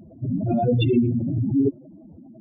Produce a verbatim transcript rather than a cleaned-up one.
uh, to